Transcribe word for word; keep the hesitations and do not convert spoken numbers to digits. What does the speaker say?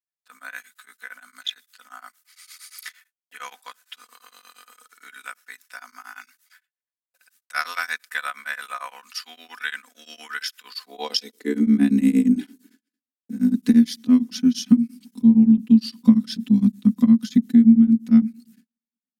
että me kykenemme sitten nämä joukot ylläpitämään. Tällä hetkellä meillä on suurin uudistus vuosikymmeniin testauksessa, koulutus kaksituhattakaksikymmentä.